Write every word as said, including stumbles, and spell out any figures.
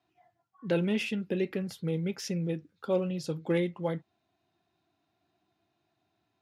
Dalmatian pelicans may mix in with colonies of great white pelicans.